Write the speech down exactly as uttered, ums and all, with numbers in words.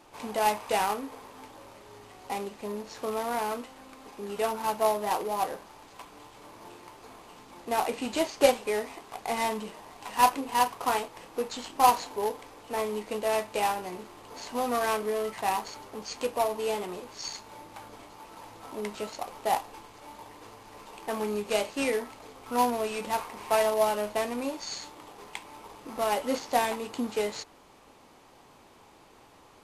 can dive down, and you can swim around, and you don't have all that water. Now, if you just get here, and you happen to have clank, which is possible, then you can dive down and swim around really fast, and skip all the enemies. And just like that. And when you get here, normally you'd have to fight a lot of enemies, but this time you can just